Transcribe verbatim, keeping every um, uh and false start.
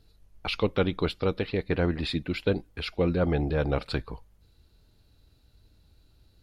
Askotariko estrategiak erabili zituzten eskualdea mendean hartzeko.